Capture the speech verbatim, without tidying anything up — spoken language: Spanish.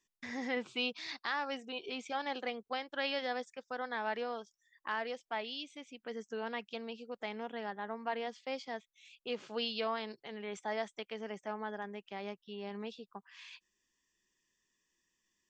Sí, ah, pues vi- hicieron el reencuentro ellos, ya ves que fueron a varios, a varios países y pues estuvieron aquí en México, también nos regalaron varias fechas y fui yo en, en el Estadio Azteca, es el estadio más grande que hay aquí en México.